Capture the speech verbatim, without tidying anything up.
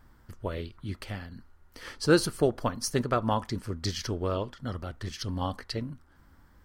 way you can. So those are four points. Think about marketing for a digital world, not about digital marketing.